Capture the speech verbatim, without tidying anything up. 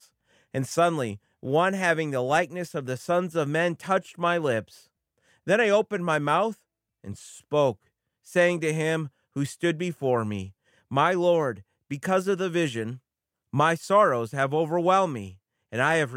And suddenly, one having the likeness of the sons of men touched my lips. Then I opened my mouth and spoke, saying to him who stood before me, My Lord, because of the vision, my sorrows have overwhelmed me, and I have